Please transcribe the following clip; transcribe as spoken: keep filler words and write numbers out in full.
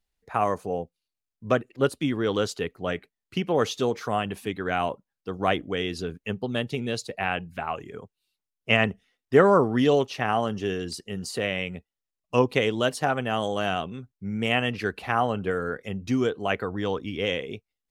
powerful. But let's be realistic. Like, people are still trying to figure out the right ways of implementing this to add value. And there are real challenges in saying, okay, let's have an L L M manage your calendar and do it like a real E A.